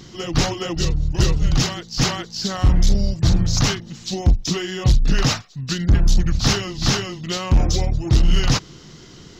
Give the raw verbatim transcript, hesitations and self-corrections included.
Let roll that whip, whip. Watch, watch how I move, you mistake before I play up here. Been hit with the feels, feels, but I don't walk with a limp.